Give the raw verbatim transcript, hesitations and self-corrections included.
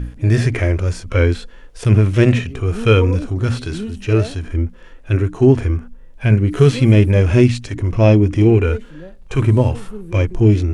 In this account, I suppose, some have ventured to affirm that Augustus was jealous of him and recalled him, and because he made no haste to comply with the order, took him off by poison.